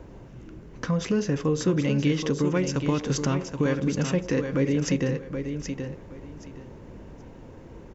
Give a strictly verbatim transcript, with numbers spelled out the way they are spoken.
Counsellors have also been engaged to provide support to staff who have been affected by the incident.